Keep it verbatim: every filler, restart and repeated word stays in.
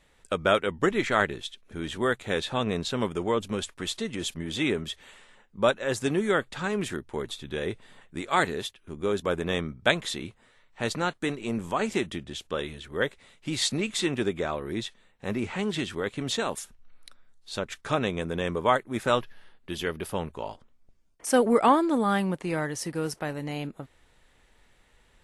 about a British artist whose work has hung in some of the world's most prestigious museums. But as the New York Times reports today, the artist, who goes by the name Banksy, has not been invited to display his work. He sneaks into the galleries, and he hangs his work himself. Such cunning in the name of art, we felt, deserved a phone call. So we're on the line with the artist who goes by the name of